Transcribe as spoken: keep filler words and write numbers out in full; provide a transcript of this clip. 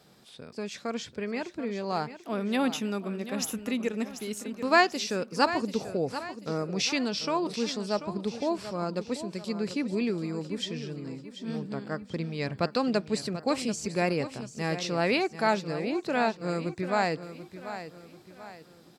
Ты очень хороший пример очень привела. Пример Ой, у меня очень много, Ой, мне кажется, очень триггерных много, песен. Триггерных Бывает еще запах еще духов. Запах э, мужчина шел, услышал запах духов, а, допустим, такие духи были у его бывшей жены. Ну, так как пример. Потом, допустим, кофе и сигарета. Человек каждое утро выпивает